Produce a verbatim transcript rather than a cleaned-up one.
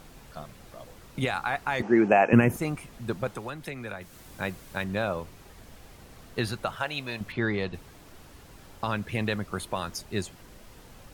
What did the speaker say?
economy, probably. Yeah, I, I agree with that. And I think, the, but the one thing that I, I, I know is that the honeymoon period on pandemic response is